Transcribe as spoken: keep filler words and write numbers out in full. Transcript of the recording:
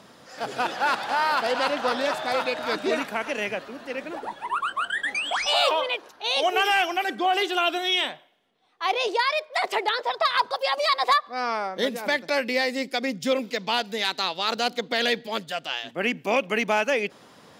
भाई मैंने गोली एक्सपायरी डेट पे गोली खा के रहेगा तू तेरे को ना एक मिनट एक उन्होंने उन्होंने गोली चला देनी है। अरे यार इतना अच्छा डांसर था आपको भी अभी आना था। इंस्पेक्टर डीआईजी कभी जुर्म के बाद नहीं आता वारदात के पहले ही पहुंच जाता है। बड़ी बहुत बड़ी बात है